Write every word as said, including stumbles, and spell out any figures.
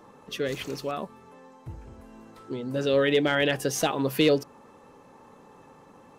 situation as well. I mean, there's already a Marinetta sat on the field.